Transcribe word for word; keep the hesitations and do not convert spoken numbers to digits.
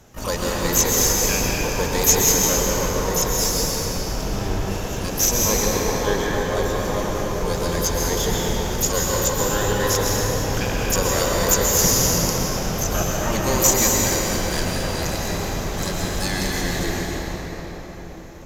Play the basics. Play basics and try to learn the basics. And as soon as I get dirty with an expectation, I start exploring the basics. It's all about the basics. The goal is to get the